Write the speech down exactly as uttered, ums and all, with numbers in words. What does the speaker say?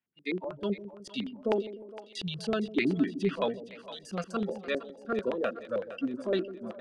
警海中前方刺傷警員之後，殺身亡嘅香港人梁建輝